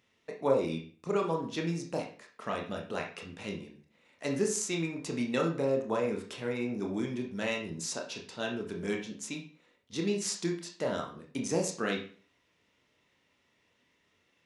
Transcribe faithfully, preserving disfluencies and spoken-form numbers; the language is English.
way, put him on Jimmy's back, cried my black companion, and this seeming to be no bad way of carrying the wounded man in such a time of emergency, Jimmy stooped down, exasperated.